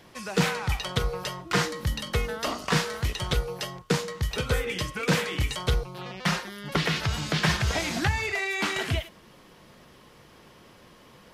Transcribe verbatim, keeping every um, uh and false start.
In the house. Uh, yeah. The ladies, the ladies. Hey, ladies!